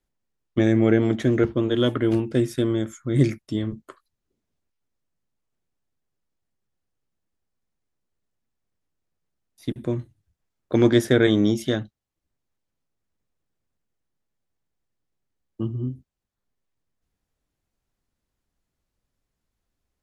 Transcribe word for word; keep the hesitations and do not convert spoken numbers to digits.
Me demoré mucho en responder la pregunta y se me fue el tiempo. Sí, po. Como que se reinicia. Ujú.